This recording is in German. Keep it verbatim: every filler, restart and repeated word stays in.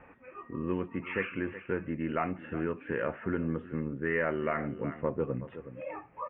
So ist die Checkliste, die die Landwirte erfüllen müssen, sehr lang und verwirrend.